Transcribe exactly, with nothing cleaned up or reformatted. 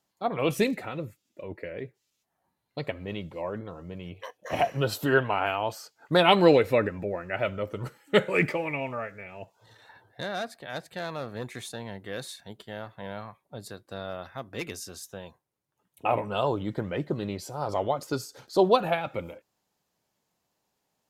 I don't know. It seemed kind of okay. Like a mini garden or a mini atmosphere in my house. Man, I'm really fucking boring. I have nothing really going on right now. Yeah, that's that's kind of interesting, I guess. Yeah, you know, is it uh, how big is this thing? I don't know. You can make them any size. I watched this. So what happened?